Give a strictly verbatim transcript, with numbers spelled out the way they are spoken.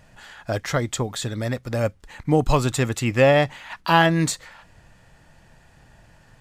uh, trade talks in a minute, but there are more positivity there. And